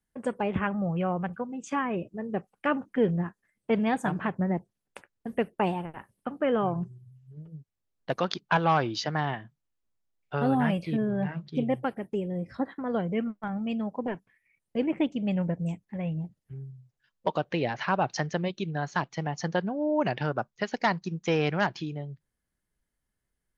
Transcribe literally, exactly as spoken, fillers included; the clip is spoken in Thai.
มันจะไปทางหมูยอมันก็ไม่ใช่มันแบบก้ำกึ่งอ่ะเป็นเนื้อสัมผัสครับมันแบบมันแปลกๆอ่ะต้องไปลออืงมแต่ก็กินอร่อยใช่ไหมเอออร่อยเธอน่ากินน่ากินกินได้ปกติเลยเขาทำอร่อยด้วยมั้งเมนูก็แบบเฮ้ยไม่เคยกินเมนูแบบเนี้ยอะไรอย่างเงี้ยอืมปกติอะถ้าแบบฉันจะไม่กินเนื้อสัตว์ใช่ไหมฉันจะนู่นอะเธอแบบเทศกาลกินเจนู่นอะทีนึง